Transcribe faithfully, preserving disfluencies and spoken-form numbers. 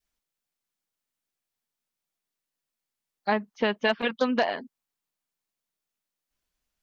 अच्छा अच्छा, फिर तुम द...